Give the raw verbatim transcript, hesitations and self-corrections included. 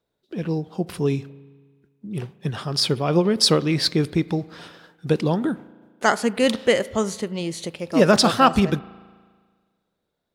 it'll hopefully, you know, enhance survival rates, or at least give people a bit longer. That's a good bit of positive news to kick off. Yeah, that's a happy... Be-